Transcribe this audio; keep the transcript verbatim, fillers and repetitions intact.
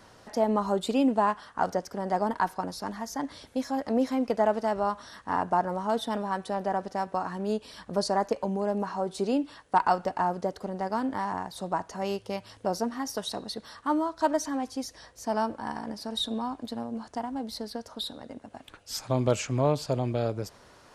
مهاجرین و عودت کنندگان افغانستان هستند. میخواهیم که در رابطه با برنامه هاشون و همچنین در رابطه با همین وزارت امور مهاجرین و عودت کنندگان صحبت هایی که لازم هست داشته باشیم. اما قبل از همه چیز سلام نثار شما جناب محترم و بسیار زیاد خوش آمدین. ببرید. سلام بر شما، سلام بر